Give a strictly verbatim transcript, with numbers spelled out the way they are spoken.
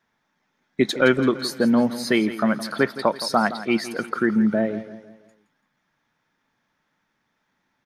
It overlooks the North Sea from its cliff-top site east of Cruden Bay.